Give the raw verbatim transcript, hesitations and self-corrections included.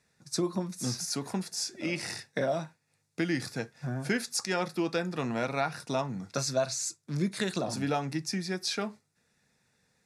Zukunfts... Zukunfts-Ich ja. beleuchten. Ja. fünfzig Jahre Duodendron wäre recht lang. Das wäre wirklich lang. Also wie lange gibt es uns jetzt schon?